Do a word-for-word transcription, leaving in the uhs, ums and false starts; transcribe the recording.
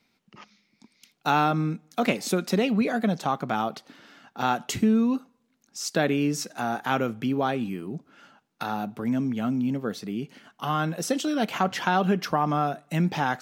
Um, okay, so today we are going to talk about uh, two studies uh, out of B Y U, uh, Brigham Young University, on essentially like how childhood trauma impacts